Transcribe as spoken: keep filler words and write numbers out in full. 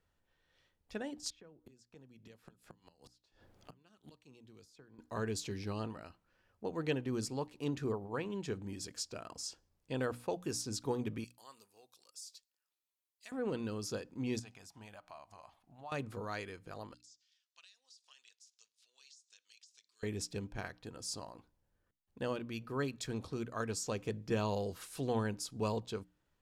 Tonight's show is going to be different from most. I'm not looking into a certain artist or genre. What we're going to do is look into a range of music styles, and our focus is going to be on the vocalist. Everyone knows that music is made up of a wide variety of elements, but I always find it's the voice that makes the greatest impact in a song. Now, it'd be great to include artists like Adele, Florence Welch of